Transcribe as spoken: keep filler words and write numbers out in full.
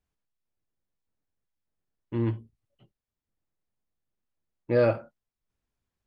Hm. Ja.